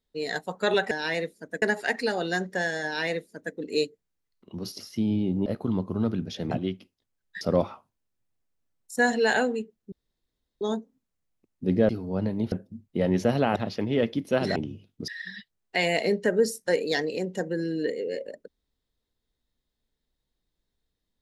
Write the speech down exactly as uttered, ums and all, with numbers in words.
يعني افكر لك، عارف هتاكلها في اكله ولا انت عارف هتاكل ايه؟ بصي، إني آكل مكرونة بالبشاميل عليك بصراحة. سهله قوي والله. بجد هو أنا نفسي يعني سهلة عشان هي أكيد سهلة بس. آه انت بس يعني انت بال